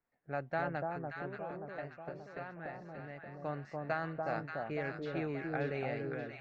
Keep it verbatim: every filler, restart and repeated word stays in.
La dana kulturo estas same nekonstanta kiel ĉiuj aliaj.